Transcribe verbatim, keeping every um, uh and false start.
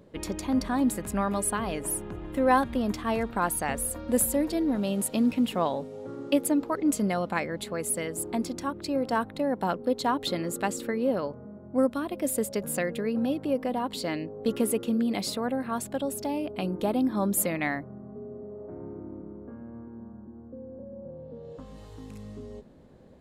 to ten times its normal size. Throughout the entire process, the surgeon remains in control. It's important to know about your choices and to talk to your doctor about which option is best for you. Robotic-assisted surgery may be a good option because it can mean a shorter hospital stay and getting home sooner.